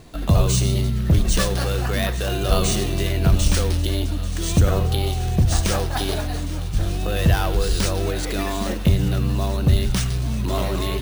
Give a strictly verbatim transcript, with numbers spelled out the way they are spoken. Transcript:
Ocean, reach over, grab the lotion, then I'm stroking, stroking, stroking. But I was always gone in the morning, morning.